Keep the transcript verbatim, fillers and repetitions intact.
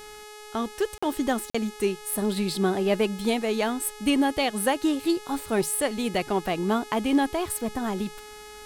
En toute confidentialité, sans jugement et avec bienveillance, Des Notaires Aguerris offre un solide accompagnement à des notaires souhaitant aller